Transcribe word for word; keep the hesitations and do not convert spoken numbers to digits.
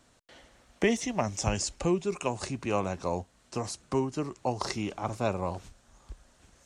Beth yw mantais powdr golchi biolegol dros bowdr olchi arferol?